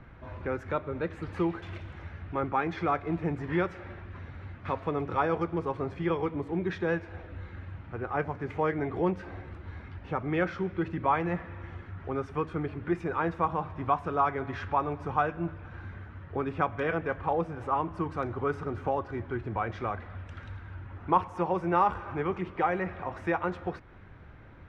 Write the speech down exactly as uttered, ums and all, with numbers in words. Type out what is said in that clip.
Ich habe jetzt gerade beim Wechselzug meinen Beinschlag intensiviert, habe von einem Dreier-Rhythmus auf einen Vierer-Rhythmus umgestellt. Hat einfach den folgenden Grund: Ich habe mehr Schub durch die Beine und es wird für mich ein bisschen einfacher, die Wasserlage und die Spannung zu halten. Und ich habe während der Pause des Armzugs einen größeren Vortrieb durch den Beinschlag. Macht es zu Hause nach, eine wirklich geile, auch sehr anspruchsvolle